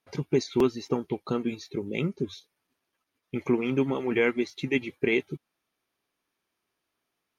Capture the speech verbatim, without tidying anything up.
Quatro pessoas estão tocando instrumentos? incluindo uma mulher vestida de preto